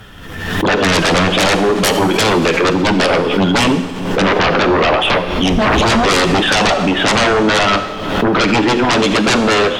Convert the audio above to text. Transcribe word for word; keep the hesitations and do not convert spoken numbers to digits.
Publicado el decret para dos mil vint, en el qual regulava això. I per exemple, deixava, deixava una, un requisit una miqueta més,